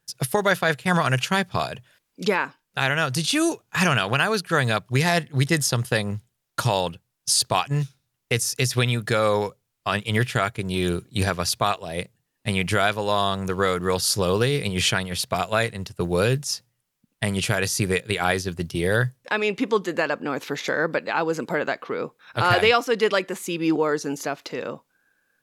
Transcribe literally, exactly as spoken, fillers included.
a four by five camera on a tripod. Yeah. I don't know. Did you, I don't know. When I was growing up, we had, we did something called spotting. It's, it's when you go on in your truck and you, you have a spotlight and you drive along the road real slowly and you shine your spotlight into the woods and you try to see the, the eyes of the deer. I mean, people did that up north for sure, but I wasn't part of that crew. Okay. Uh, they also did like the C B wars and stuff too.